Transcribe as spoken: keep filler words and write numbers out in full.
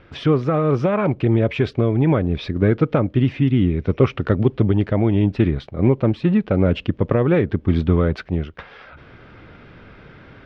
все за, за рамками общественного внимания всегда. Это там периферия, это то, что как будто бы никому не интересно. Оно там сидит, она очки поправляет и пыль сдувает с книжек.